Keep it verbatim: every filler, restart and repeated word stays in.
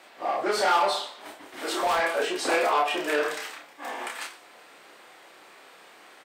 Uh, this house, this client, I should say, optioned in